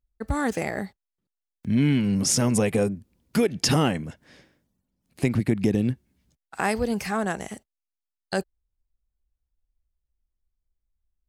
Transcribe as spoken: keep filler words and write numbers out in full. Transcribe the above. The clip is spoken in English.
bar there. Mmm, sounds like a good time. Think we could get in? I wouldn't count on it.